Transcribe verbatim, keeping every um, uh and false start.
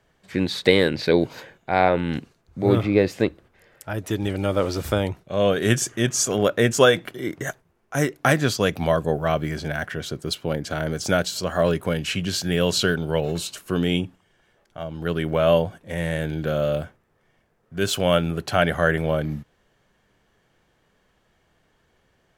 stand. So, um, what huh. would you guys think? I didn't even know that was a thing. Oh, it's it's it's like I I just like Margot Robbie as an actress at this point in time. It's not just the Harley Quinn; she just nails certain roles for me um, really well. And uh, this one, the Tonya Harding one,